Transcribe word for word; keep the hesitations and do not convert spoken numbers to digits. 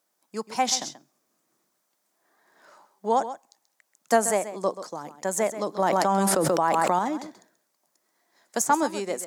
your passion. What does that look like? Does that look like going for a bike ride? For some of you, that's